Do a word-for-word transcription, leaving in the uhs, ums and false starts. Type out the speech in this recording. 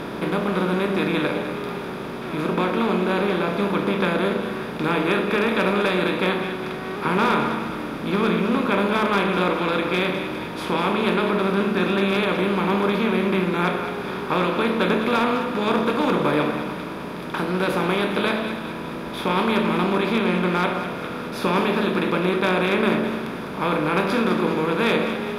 என்ன பண்ணுறதுன்னே தெரியல. இவர் பாட்டில் வந்தார், எல்லாத்தையும் கொட்டிட்டாரு. நான் ஏற்கனவே கடனில் இருக்கேன். ஆனால் இவர் இன்னும் கடன்காரன் ஆகிட்டார் போல இருக்கே. சுவாமி என்ன பண்ணுறதுன்னு தெரியலையே அப்படின்னு மனமுருகி வேண்டினார். அவரை போய் தடுக்கலான்னு போகிறதுக்கு ஒரு பயம். அந்த சமயத்தில் சுவாமியை மனமுருகி வேண்டினார். சுவாமிகள் இப்படி பண்ணிட்டாரேன்னு அவர் நினச்சிட்டு இருக்கும் பொழுதே